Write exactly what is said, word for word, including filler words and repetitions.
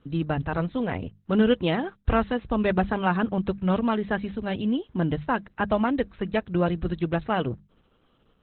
di bantaran sungai. Menurutnya, proses pembebasan lahan untuk normalisasi sungai ini mendesak atau mandek sejak dua ribu tujuh belas lalu.